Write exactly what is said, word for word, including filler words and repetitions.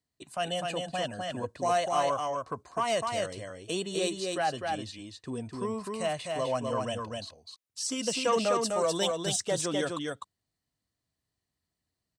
Financial, financial planner, planner to apply, to apply our, our proprietary eighty-eight, eighty-eight strategies, strategies to improve, to improve cash, cash flow on your, on your rentals. rentals. See the, See show, the show notes for a link to schedule, schedule your